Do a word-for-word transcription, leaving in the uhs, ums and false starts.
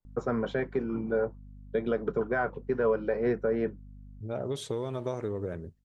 مثلا مشاكل، رجلك بتوجعك وكده ولا ايه؟ طيب. لا بص، هو انا ظهري وجعني.